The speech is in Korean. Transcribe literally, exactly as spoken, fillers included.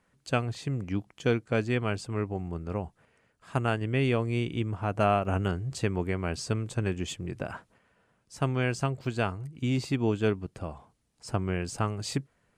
장 십육 절까지의 말씀을 본문으로 하나님의 영이 임하다라는 제목의 말씀 전해주십니다. 사무엘상 구 장 이십오 절부터 사무엘상